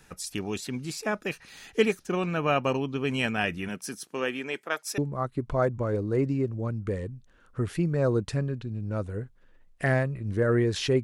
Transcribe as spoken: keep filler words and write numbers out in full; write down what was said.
восьмидесятых электронного оборудования на одиннадцать целых пять десятых процента. Occupied by a lady in one bed, her female attendant in another, and in various shake